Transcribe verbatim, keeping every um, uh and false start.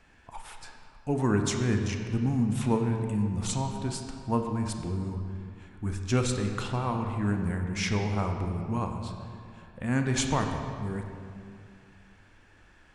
Oft over its ridge the moon floated in the softest, loveliest blue, with just a cloud here and there to show how blue it was, and a sparkle where it